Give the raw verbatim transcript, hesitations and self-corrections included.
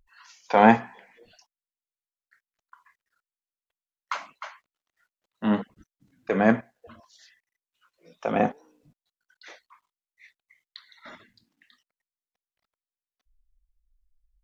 تمام. مم. تمام. تمام.